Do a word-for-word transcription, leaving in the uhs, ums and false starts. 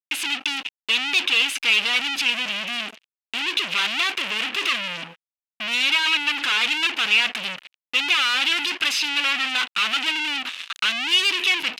Facility എന്റെ case കൈകാര്യം ചെയ്ത രീതിയിൽ എനിക്ക് വല്ലാത്ത വെറുപ്പ് തോന്നുന്നു. നേരാവണ്ണം കാര്യങ്ങൾ പറയാത്തതും എന്റെ ആരോഗ്യ പ്രശ്നങ്ങളോടുള്ള അവഗണനയും അംഗീകരിക്കാൻ പറ്റില്ല.